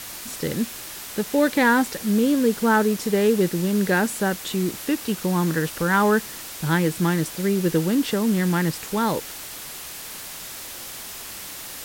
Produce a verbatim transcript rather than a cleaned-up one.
The forecast, mainly cloudy today with wind gusts up to fifty kilometers per hour. The high is minus three with a wind chill near minus twelve.